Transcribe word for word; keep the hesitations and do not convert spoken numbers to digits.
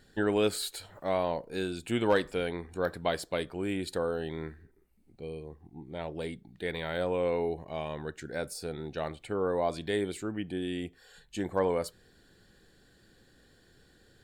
Your list uh, is Do the Right Thing, directed by Spike Lee, starring the now late Danny Aiello, um, Richard Edson, John Turturro, Ozzie Davis, Ruby Dee, Giancarlo Esposito.